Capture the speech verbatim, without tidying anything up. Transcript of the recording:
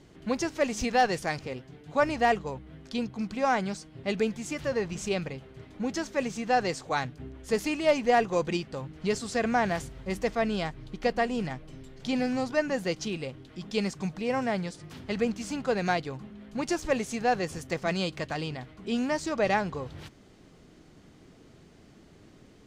Muchas felicidades, Ángel. Juan Hidalgo, quien cumplió años el veintisiete de diciembre. Muchas felicidades, Juan. Cecilia Hidalgo Brito y a sus hermanas Estefanía y Catalina, quienes nos ven desde Chile y quienes cumplieron años el veinticinco de mayo. Muchas felicidades, Estefanía y Catalina. Ignacio Verango,